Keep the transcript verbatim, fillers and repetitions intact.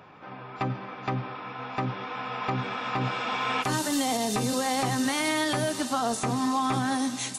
I've been everywhere, man, looking for someone.